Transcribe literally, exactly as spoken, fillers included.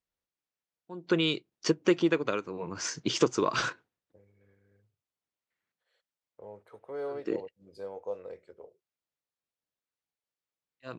ほんとに絶対聞いたことあると思います。ひとつは。へえ。ああ、曲名を見てもなんで全然わかんないけど。いや、